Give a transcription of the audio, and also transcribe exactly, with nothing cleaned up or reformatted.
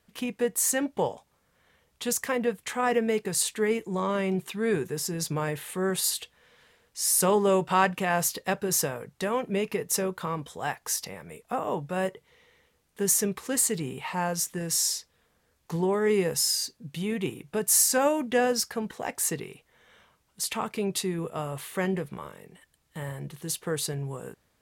keep it simple. Just kind of try to make a straight line through. This is my first solo podcast episode. Don't make it so complex, Tammy. Oh, but the simplicity has this glorious beauty, but so does complexity. I was talking to a friend of mine, and this person was